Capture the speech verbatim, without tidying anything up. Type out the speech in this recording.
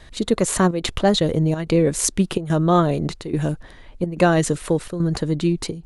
She took a savage pleasure in the idea of speaking her mind to her in the guise of fulfillment of a duty.